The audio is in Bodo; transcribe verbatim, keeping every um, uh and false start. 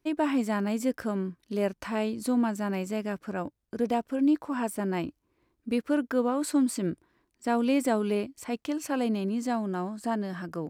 बाहायजानाय जोखोम, लिरथाय जमा जानाय जायगाफोराव रोदाफोरनि खहा जानाय, बेफोर गोबाव समसिम जावले जावले साइखेल सालायनायनि जाउनाव जानो हागौ।